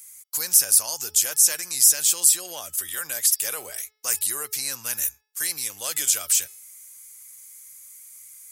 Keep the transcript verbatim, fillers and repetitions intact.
Quince has all the jet-setting essentials you'll want for your next getaway, like European linen, premium luggage option.